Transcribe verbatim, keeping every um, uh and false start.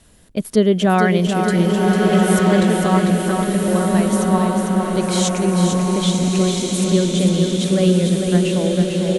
It stood ajar an inch or two, its splintered body thrown before by a small, but extremely efficient jointed steel jimmy which lay near the threshold.